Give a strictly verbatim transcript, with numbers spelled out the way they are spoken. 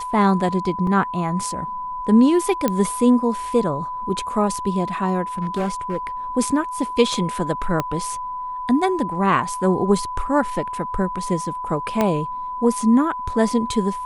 found that it did not answer. The music of the single fiddle, which Crosby had hired from Guestwick, was not sufficient for the purpose, and then the grass, though it was perfect for purposes of croquet, was not pleasant to the